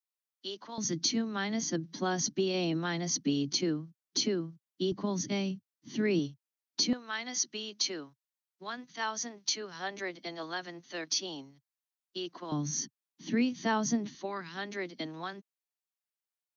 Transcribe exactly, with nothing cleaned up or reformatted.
equals a two minus a plus b a minus b two, two, equals a, three, two minus b two, one thousand two hundred eleven thirteen, equals three thousand four hundred one.